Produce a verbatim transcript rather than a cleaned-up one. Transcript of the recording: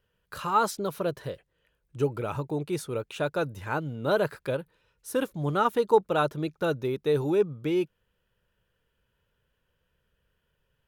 खास नफ़रत है जो ग्राहकों की सुरक्षा का ध्यान न रखकर सिर्फ मुनाफ़े को प्राथमिकता देते हुए बे